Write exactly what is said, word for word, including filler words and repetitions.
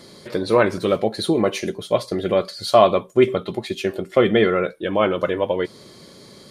suvanisi tuleb boksi suurmatšile, kus vastamisi loetakse saada võitmatu boksitšempion Floyd Mayweather ja maailma parim vabavõit.